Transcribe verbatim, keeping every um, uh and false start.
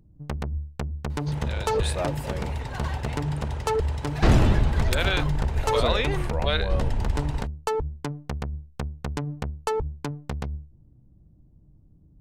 What's that thing? Is that a Quellian? What?